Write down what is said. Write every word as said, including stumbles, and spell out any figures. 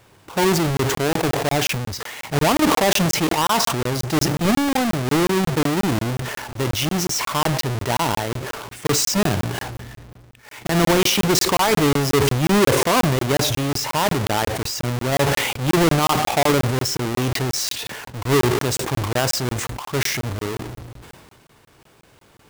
posing rhetorical questions. And one of the questions he asked was, does anyone really believe that Jesus had to die for sin? And the way she described it is, if you affirm that, yes, Jesus had to die for sin, well, you were not part of this elitist group, this progressive Christian group.